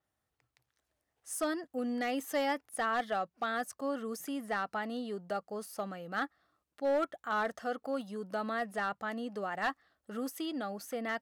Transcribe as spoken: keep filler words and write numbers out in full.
सन् उन्नाइस सय चार र पाँचको रुसी जापानी युद्धको समयमा पोर्ट आर्थरको युद्धमा जापानीद्वारा रुसी नौसेनाको